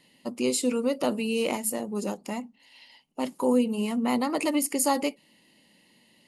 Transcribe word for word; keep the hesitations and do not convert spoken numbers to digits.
होती है शुरू में, तभी ये ऐसा हो जाता है। पर कोई नहीं है, मैं ना मतलब इसके साथ एक